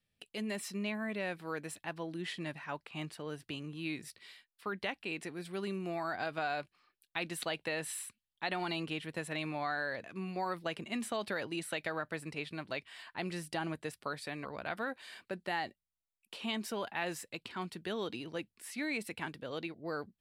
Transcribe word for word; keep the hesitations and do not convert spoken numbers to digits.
in this narrative or this evolution of how cancel is being used, for decades, it was really more of a, I dislike this, I don't want to engage with this anymore, more of like an insult or at least like a representation of like, I'm just done with this person or whatever. But that cancel as accountability, like serious accountability, where